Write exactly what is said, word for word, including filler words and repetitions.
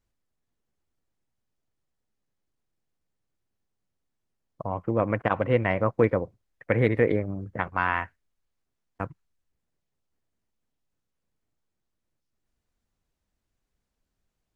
อ๋อคือแบบมันจากประเทศไหนก็คุยกับประเทศที่ตัวเองอยากมาครับ